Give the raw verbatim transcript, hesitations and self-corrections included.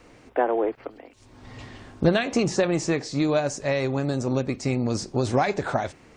got away from me. The nineteen seventy-six U S A Women's Olympic team was, was right to cry.